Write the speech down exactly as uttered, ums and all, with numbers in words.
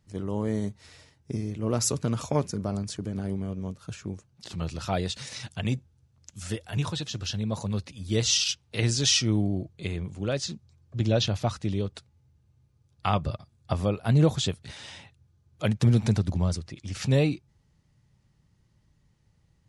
ולא לא לעשות הנחות, זה בלנס שבעיניי הוא מאוד מאוד חשוב. זאת אומרת, לך יש... אני, ואני חושב שבשנים האחרונות יש איזשהו, ואולי זה בגלל שהפכתי להיות אבא, אבל אני לא חושב. אני תמיד נותן את הדוגמה הזאת. לפני